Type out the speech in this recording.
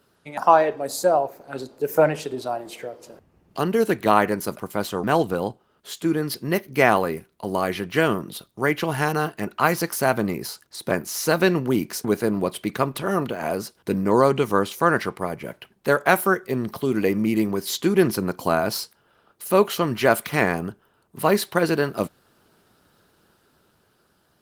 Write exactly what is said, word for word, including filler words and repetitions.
hired myself as the furniture design instructor. Under the guidance of Professor Melville, students Nick Galley, Elijah Jones, Rachel Hanna, and Isaac Savanese spent seven weeks within what's become termed as the Neurodiverse Furniture Project. Their effort included a meeting with students in the class, folks from Jeff Can, Vice President of